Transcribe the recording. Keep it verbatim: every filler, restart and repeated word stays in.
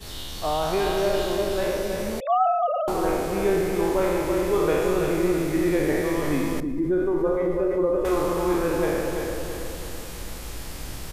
Uh, here we are doing like, like three years diploma in bachelor degree in engineering and technology. Either to mechanical production or automobile manufacturing.